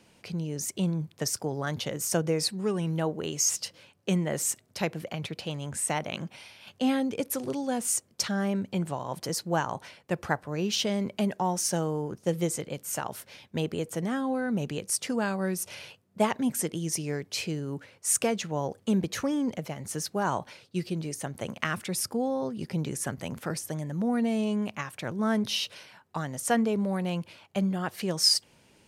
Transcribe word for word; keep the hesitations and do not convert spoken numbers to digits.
can use in the school lunches. So there's really no waste in this type of entertaining setting. And it's a little less time involved as well, the preparation and also the visit itself. Maybe it's an hour, maybe it's two hours. That makes it easier to schedule in between events as well. You can do something after school, you can do something first thing in the morning, after lunch, on a Sunday morning, and not feel st-